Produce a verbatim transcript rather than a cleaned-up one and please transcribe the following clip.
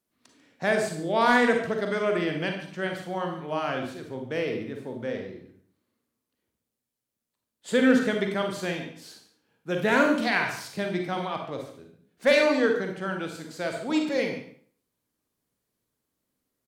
has wide applicability and meant to transform lives if obeyed, if obeyed. Sinners can become saints. The downcast can become uplifted. Failure can turn to success. Weeping